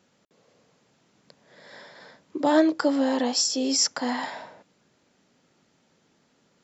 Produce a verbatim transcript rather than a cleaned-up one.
банковая российская